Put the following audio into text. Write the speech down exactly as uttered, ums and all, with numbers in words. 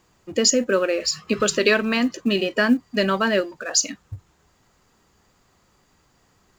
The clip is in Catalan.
Entesa i Progrés i posteriorment militant de Nova Democràcia.